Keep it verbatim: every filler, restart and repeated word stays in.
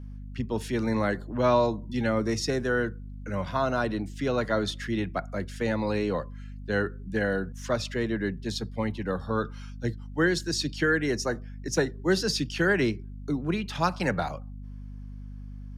people feeling like, well, you know, they say they're, you know, Hannah, I didn't feel like I was treated by, like family, or they're they're frustrated or disappointed or hurt. Like, where's the security? It's like, it's like, where's the security? What are you talking about?